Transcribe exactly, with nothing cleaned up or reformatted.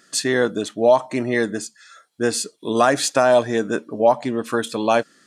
here, this walking here, this this lifestyle here, that walking refers to life.